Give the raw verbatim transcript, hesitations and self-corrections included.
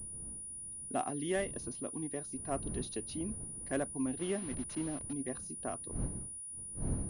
La aliaj estas la Universitato de Szczecin kaj la Pomeria Medicina Universitato.